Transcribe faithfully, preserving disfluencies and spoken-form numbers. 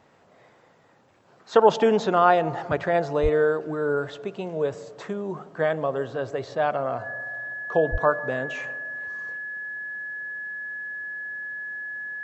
Several students and I and my translator were speaking with two grandmothers as they sat on a cold park bench.